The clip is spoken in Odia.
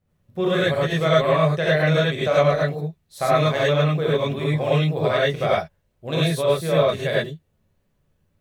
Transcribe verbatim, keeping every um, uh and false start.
ପୂର୍ବରେ ଘଟିଥିବା ଗଣହତ୍ୟାକାଣ୍ଡରେ ପିତାମାତାଙ୍କୁ, ସାନ ଭାଇମାନଙ୍କୁ ଏବଂ ଦୁଇ ଭଉଣୀଙ୍କୁ ହରାଇଥିବା ଉଣେଇଶ ବର୍ଷୀୟ ଅଧିକାରୀ